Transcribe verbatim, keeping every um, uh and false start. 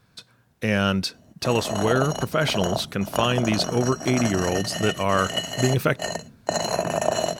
and tell us where professionals can find these over eighty-year-olds that are being affected.